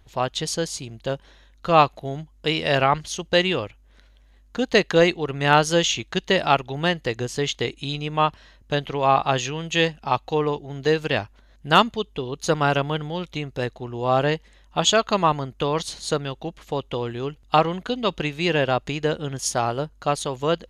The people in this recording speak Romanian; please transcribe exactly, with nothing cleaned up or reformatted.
face să simtă că acum îi eram superior. Câte căi urmează și câte argumente găsește inima pentru a ajunge acolo unde vrea. N-am putut să mai rămân mult timp pe culoare, așa că m-am întors să-mi ocup fotoliul, aruncând o privire rapidă în sală ca să o văd